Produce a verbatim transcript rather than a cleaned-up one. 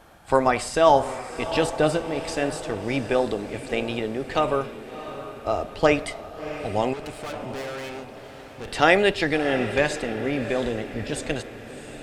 For myself, it just doesn't make sense to rebuild them if they need a new cover, uh, plate, along with the front bearing. The time that you're going to invest in rebuilding it, you're just going to